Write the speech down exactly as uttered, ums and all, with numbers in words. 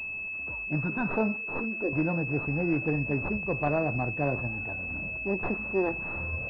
En total son cinco kilómetros y medio y treinta y cinco paradas marcadas en el camino. Muchas gracias.